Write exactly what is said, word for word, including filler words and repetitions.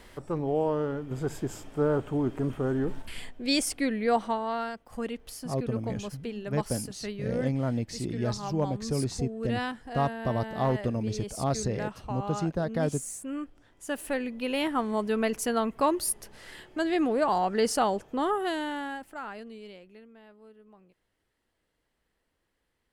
Nå, disse siste to ukene før jul. Vi skulle jo ha korps som skulle komme og spille masse før jul. Englanniksi ja suomeksi oli sitten tappavat autonomiset aseet, mutta siitä käytettiin selvfølgelig, han hadde jo meldt sin ankomst, men vi må jo avlyse alt nå, for det er jo nye regler med hvor mange